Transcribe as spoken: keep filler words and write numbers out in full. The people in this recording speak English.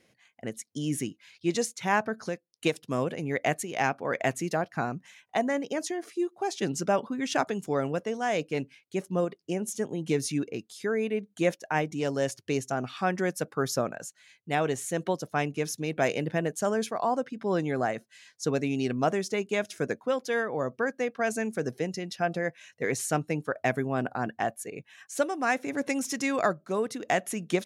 And it's easy. You just tap or click gift mode in your Etsy app or Etsy dot com, and then answer a few questions about who you're shopping for and what they like. And gift mode instantly gives you a curated gift idea list based on hundreds of personas. Now it is simple to find gifts made by independent sellers for all the people in your life. So whether you need a Mother's Day gift for the quilter or a birthday present for the vintage hunter, there is something for everyone on Etsy. Some of my favorite things to do are go to Etsy gift